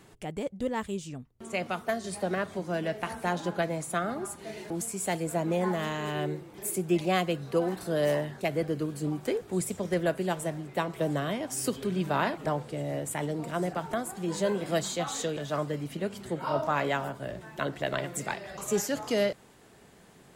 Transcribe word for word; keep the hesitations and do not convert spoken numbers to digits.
cadets de la région. C'est important justement pour le partage de connaissances. Aussi, ça les amène à tisser des liens avec d'autres euh, cadets de d'autres unités. Aussi pour développer leurs habiletés en plein air, surtout l'hiver. Donc, euh, ça a une grande importance. Puis les jeunes, ils recherchent ce genre de défi-là qu'ils ne trouveront pas ailleurs euh, dans le plein air d'hiver. C'est sûr que